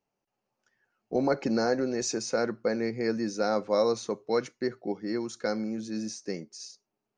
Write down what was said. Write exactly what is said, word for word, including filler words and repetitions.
O maquinário necessário para realizar a vala só pode percorrer os caminhos existentes.